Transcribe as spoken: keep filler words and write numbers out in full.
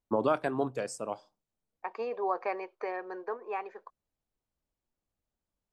الموضوع كان ممتع الصراحة. اكيد، وكانت من ضمن يعني في